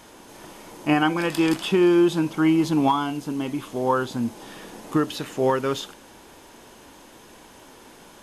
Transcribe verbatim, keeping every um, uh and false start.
And I'm going to do twos and threes and ones and maybe fours and groups of four. Those